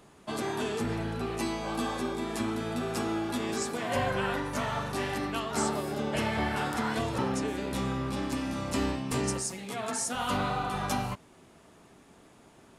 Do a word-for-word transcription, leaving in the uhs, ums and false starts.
Sing your song.